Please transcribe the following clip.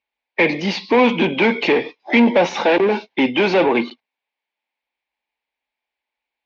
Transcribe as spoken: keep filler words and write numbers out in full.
Elle dispose de deux quais, une passerelle et deux abris.